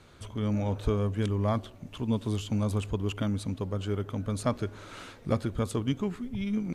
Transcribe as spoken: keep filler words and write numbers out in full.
Od wielu lat. Trudno to zresztą nazwać podwyżkami, są to bardziej rekompensaty dla tych pracowników i